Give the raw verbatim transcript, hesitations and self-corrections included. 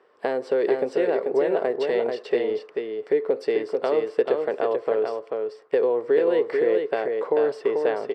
And so you and can so see that can when, see that I, when change I change the frequencies, frequencies of the different L F Os, it will really, it will really create, create that chorusy sound.